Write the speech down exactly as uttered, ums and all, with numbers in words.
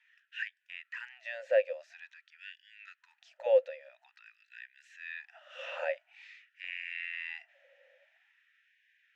はい、えー、単純作業をするときは音楽を聴こうということでございます。はい、え